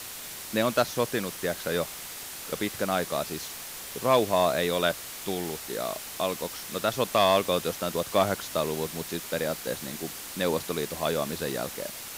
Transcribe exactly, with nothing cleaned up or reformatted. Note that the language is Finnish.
ne on tässä sotinut, tiiäksä, jo, jo pitkän aikaa, siis rauhaa ei ole tullut ja alkoks, no tämä sota alkoi jostain tuhatkahdeksansataaluvulta, mutta sitten periaatteessa niin kuin Neuvostoliiton hajoamisen jälkeen